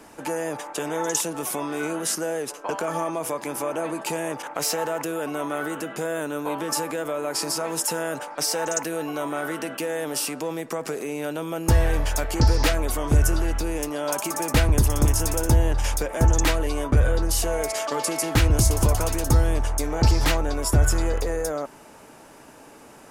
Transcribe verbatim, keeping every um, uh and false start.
Game. Generations before me were slaves. Look at how my fucking father we came. I said I do and I married the pen. And we've been together like since I was ten. I said I do and I married the game. And she bought me property under my name. I keep it banging from here to Lithuania. I keep it banging from here to Berlin. Better than Molly and better than Sharks. Rotate to Venus, so fuck up your brain. You might keep honing and start to your ear.